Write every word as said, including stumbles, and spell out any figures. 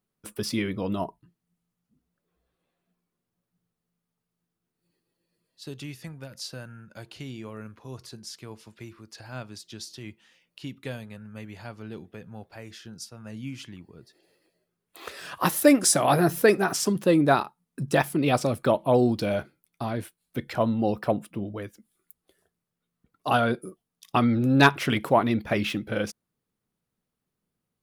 pursuing or not. So do you think that's an, a key or an important skill for people to have, is just to keep going and maybe have a little bit more patience than they usually would? I think so. I think that's something that definitely as I've got older, I've become more comfortable with. I, I'm naturally quite an impatient person.